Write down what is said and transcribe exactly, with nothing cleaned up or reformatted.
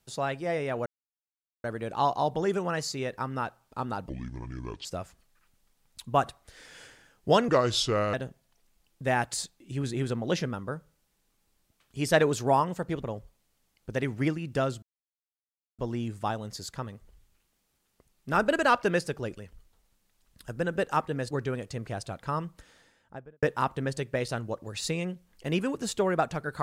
just like, yeah, yeah, yeah, whatever, dude. I'll, I'll believe it when I see it. I'm not, I'm not believing any of that stuff. But one guy said that he was, he was a militia member. He said it was wrong for people to, but that he really does believe violence is coming. Now, I've been a bit optimistic lately. I've been a bit optimistic. We're doing it at timcast dot com. I've been a bit optimistic based on what we're seeing. And even with the story about Tucker